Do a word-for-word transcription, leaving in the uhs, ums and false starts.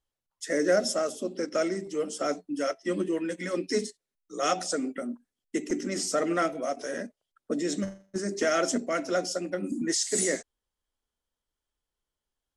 छह हजार सात सौ तैतालीस जो जातियों को जोड़ने के लिए उनतीस लाख संगठन, ये कितनी शर्मनाक बात है। और जिसमें से चार से पांच लाख संगठन निष्क्रिय है।